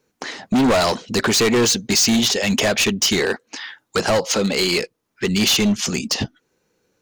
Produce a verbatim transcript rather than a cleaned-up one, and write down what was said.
Meanwhile, the Crusaders besieged and captured Tyre, with help from a Venetian fleet.